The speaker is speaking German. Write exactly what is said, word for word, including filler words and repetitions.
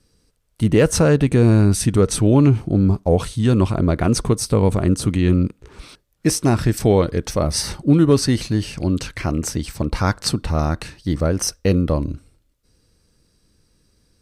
Die derzeitige Situation, um auch hier noch einmal ganz kurz darauf einzugehen, ist nach wie vor etwas unübersichtlich und kann sich von Tag zu Tag jeweils ändern.